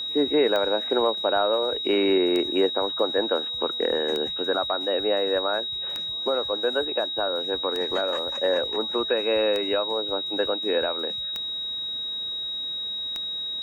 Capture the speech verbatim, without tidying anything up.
Sí, sí, la verdad es que no hemos parado y, y estamos contentos porque después de la pandemia y demás, bueno, contentos y cansados, ¿eh? Porque claro, eh, un tute que llevamos bastante considerable.